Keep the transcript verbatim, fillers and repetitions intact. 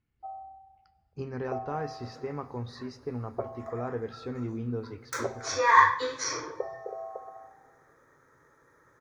In realtà il sistema consiste in una particolare versione di Windows X P.